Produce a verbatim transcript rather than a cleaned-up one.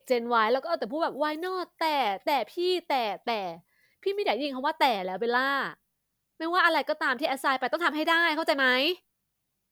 Gen Y แล้วก็เอาแต่พูดแบบ "Why not แต่ แต่พี่ แต่ แต่" พี่ไม่อยากได้ยินคำว่าแต่แล้วเบลล่า ไม่ว่าอะไรก็ตามที่ assign ไปต้องทำให้ได้เข้าใจไหม?